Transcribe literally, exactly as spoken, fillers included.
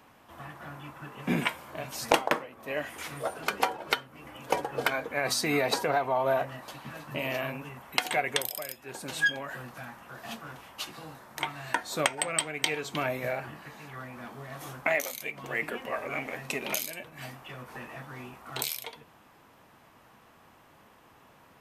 That stop right there. I, I see I still have all that, and it's got to go quite a distance more. So what I'm going to get is my, uh, I have a big breaker bar that I'm going to get in a minute.